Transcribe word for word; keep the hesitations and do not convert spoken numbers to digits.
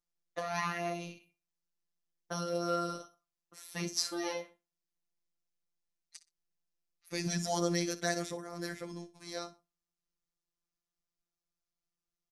呃，翡翠，翡翠做的那个戴在手上那是什么东西呀？